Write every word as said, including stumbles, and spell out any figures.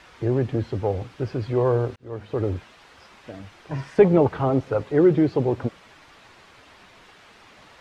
Irreducible. This is your, your sort of signal concept. Irreducible.